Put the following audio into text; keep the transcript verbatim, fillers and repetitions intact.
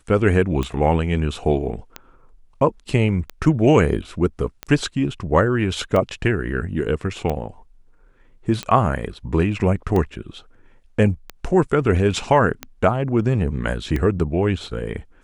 Featherhead was lolling in his hole. Up came two boys with the friskiest, wiriest Scotch terrier you ever saw. His eyes blazed like torches, and poor Featherhead's heart died within him as he heard the boys say,